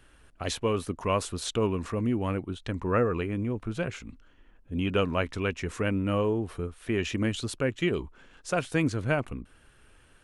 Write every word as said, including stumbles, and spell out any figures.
I suppose the cross was stolen from you while it was temporarily in your possession, and you don't like to let your friend know for fear she may suspect you. Such things have happened.